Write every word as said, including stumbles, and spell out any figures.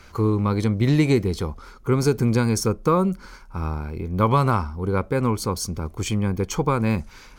그 음악이 좀 밀리게 되죠. 그러면서 등장했었던 아, 이 너바나 우리가 빼놓을 수 없습니다. 구십 년대 초반에